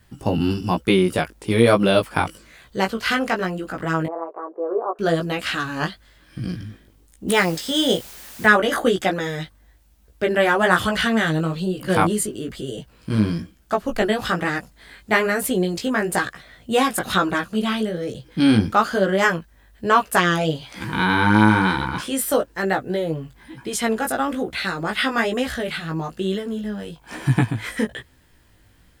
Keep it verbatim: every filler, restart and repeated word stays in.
ผมหมอปีจาก Theory of Love ครับและทุกท่านกำลังอยู่กับเราในรายการ Theory of Love นะคะอย่างที่เราได้คุยกันมาเป็นระยะเวลาค่อนข้างนานแล้วเนาะพี่เกินยี่สิบ อี พี อืมก็พูดกันเรื่องความรักดังนั้นสิ่งหนึ่งที่มันจะแยกจากความรักไม่ได้เลยก็คือเรื่องนอกใจที่สุดอันดับหนึ่งดิฉันก็จะต้องถูกถามว่าทำไมไม่เคยถามหมอปีเรื่องนี้เลย